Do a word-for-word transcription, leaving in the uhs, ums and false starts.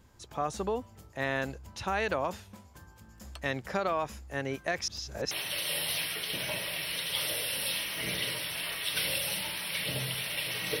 as possible and tie it off and cut off any excess.